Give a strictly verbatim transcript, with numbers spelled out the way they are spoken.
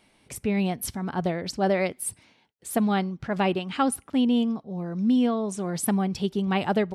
experience from others, whether it's someone providing house cleaning or meals or someone taking my other